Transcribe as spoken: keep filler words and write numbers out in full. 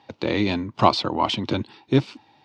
That day in Prosser, Washington, if